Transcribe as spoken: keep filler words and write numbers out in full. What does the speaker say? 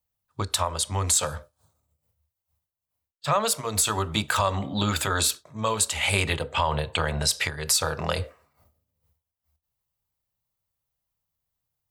with Thomas Müntzer. Thomas Müntzer would become Luther's most hated opponent during this period, certainly.